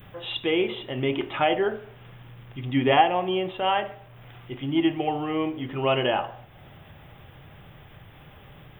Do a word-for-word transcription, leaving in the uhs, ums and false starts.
space and make it tighter, you can do that on the inside. If you needed more room, you can run it out.